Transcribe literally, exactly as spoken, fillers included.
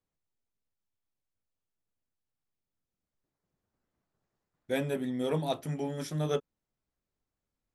Ben de bilmiyorum. Atın bulunuşunda da